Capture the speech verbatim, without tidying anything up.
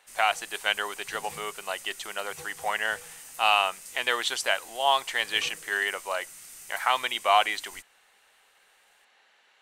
past the defender with a dribble move and like get to another three-pointer. Um, and there was just that long transition period of like, you know, how many bodies do we